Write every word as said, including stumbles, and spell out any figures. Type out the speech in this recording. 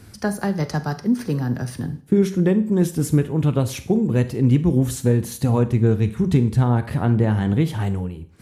das Allwetterbad in Flingern öffnen. Für Studenten ist es mitunter das Sprungbrett in die Berufswelt, der heutige Recruiting-Tag an der Heinrich-Heine-Uni.